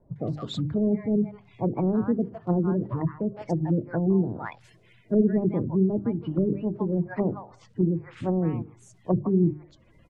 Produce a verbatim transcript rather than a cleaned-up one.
comparison, and onto the positive aspects of your own life. For example, you might be grateful for your health, for your friends, or for